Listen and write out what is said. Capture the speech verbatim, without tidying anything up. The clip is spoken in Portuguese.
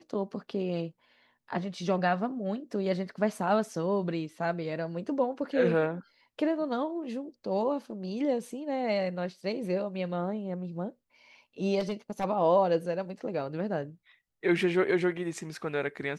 porque a gente jogava muito e a gente conversava sobre, sabe? Era muito bom porque, Aham. querendo ou não, juntou a família, assim, né? Nós três, eu, a minha mãe e a minha irmã. E a gente passava horas, era muito legal, de verdade. Eu já jo eu joguei The Sims quando eu era criança.